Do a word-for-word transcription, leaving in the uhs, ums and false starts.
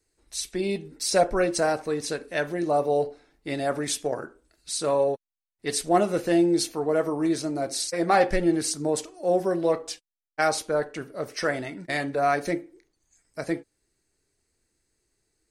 Speed separates athletes at every level in every sport. So it's one of the things, for whatever reason, that's, in my opinion, it's the most overlooked aspect of, of training. And uh, I think, I think